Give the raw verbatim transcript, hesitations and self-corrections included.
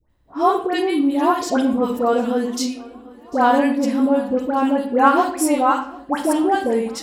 हम कने निराश अनुभव कऽ रहल छी, कारण जे हमर दोकानक ग्राहक सेवा असंगत अछि।